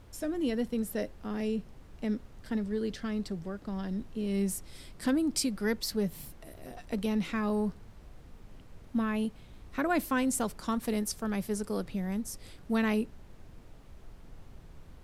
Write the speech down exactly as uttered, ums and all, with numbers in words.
Some of the other things that I am kind of really trying to work on is coming to grips with, uh, again, how my, how do I find self-confidence for my physical appearance when I